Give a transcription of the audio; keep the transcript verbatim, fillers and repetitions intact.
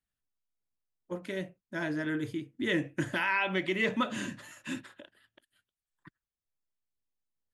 ¿Por qué? Ah, ya lo elegí. Bien. Ah, me querías más.